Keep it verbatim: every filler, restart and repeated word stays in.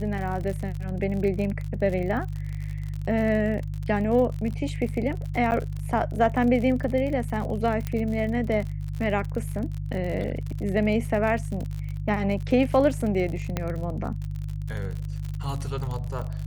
herhalde sen onu benim bildiğim kadarıyla. Ee, yani o müthiş bir film. Eğer zaten bildiğim kadarıyla sen uzay filmlerine de meraklısın. Ee, izlemeyi seversin. Yani keyif alırsın diye düşünüyorum ondan. Evet. Hatırladım, hatta